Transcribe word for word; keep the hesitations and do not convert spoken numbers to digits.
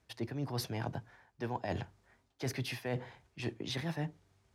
J'étais comme une grosse merde devant elle. Qu'est-ce que tu fais? Je, j'ai rien fait.